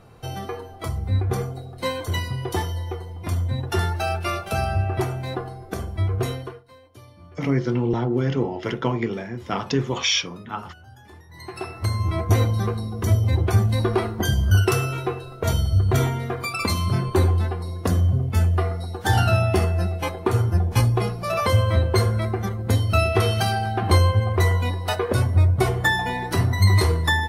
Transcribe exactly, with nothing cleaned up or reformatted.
Roedden nhw lawer o ofergoeledd a defosiwn a